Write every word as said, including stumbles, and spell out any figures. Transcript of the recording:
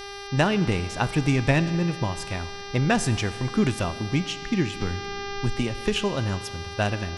Nine days after the abandonment of Moscow, a messenger from Kutuzov reached Petersburg with the official announcement of that event.